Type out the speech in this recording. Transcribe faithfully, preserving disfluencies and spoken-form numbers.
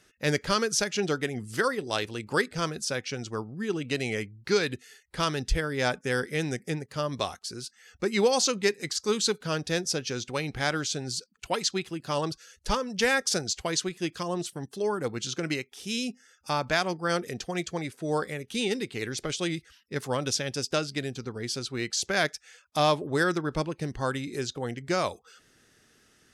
And the comment sections are getting very lively, great comment sections. We're really getting a good commentary out there in the in the com boxes. But you also get exclusive content such as Dwayne Patterson's twice weekly columns, Tom Jackson's twice weekly columns from Florida, which is going to be a key uh, battleground in twenty twenty-four and a key indicator, especially if Ron DeSantis does get into the race as we expect, of where the Republican Party is going to go.